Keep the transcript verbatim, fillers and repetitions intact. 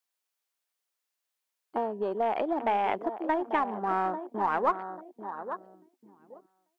À, vậy là ý là bà thích lấy chồng ờ, ngoại quốc.